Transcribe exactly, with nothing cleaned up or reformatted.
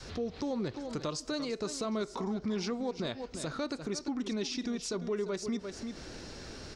Полтонны. В Татарстане это самое крупное животное. Сахаток в республике насчитывается более восьми...